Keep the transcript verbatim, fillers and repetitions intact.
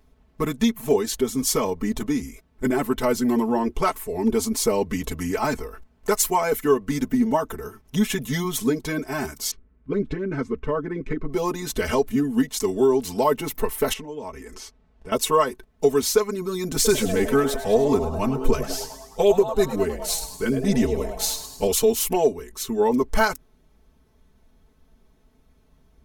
But a deep voice doesn't sell B two B, and advertising on the wrong platform doesn't sell B two B either. That's why if you're a B two B marketer, you should use LinkedIn ads. LinkedIn has the targeting capabilities to help you reach the world's largest professional audience. That's right, over seventy million decision makers all in one place. All the big wigs, then medium wigs, also small wigs who are on the path